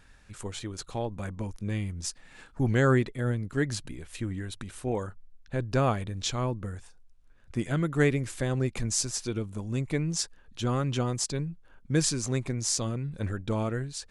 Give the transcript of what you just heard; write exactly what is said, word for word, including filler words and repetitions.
for she was called by both names, who married Aaron Grigsby a few years before, had died in childbirth. The emigrating family consisted of the Lincolns, John Johnston, Missus Lincoln's son and her daughters,